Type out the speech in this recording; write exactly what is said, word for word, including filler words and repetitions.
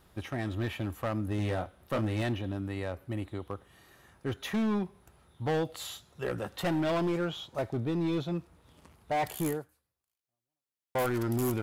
the transmission from the uh, from the engine in the uh, Mini Cooper. There's two bolts. They're the ten millimeters like we've been using back here. Already removed the